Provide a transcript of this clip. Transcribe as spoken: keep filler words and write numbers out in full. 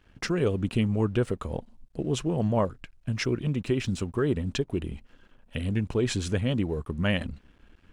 The trail became more difficult, but was well marked and showed indications of great antiquity, and in places the handiwork of man.